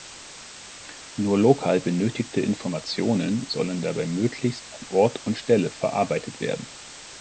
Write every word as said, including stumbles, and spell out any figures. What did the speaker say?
Nur lokal benötigte Informationen sollen dabei möglichst an Ort und Stelle verarbeitet werden.